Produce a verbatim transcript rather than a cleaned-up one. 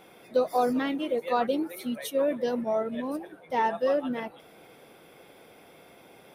The Ormandy recording featured the Mormon Tabernacle.